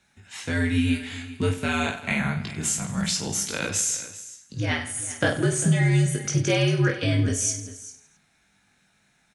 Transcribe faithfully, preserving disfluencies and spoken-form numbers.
thirty, Litha, and the summer solstice. Yes, but listeners, today we're in the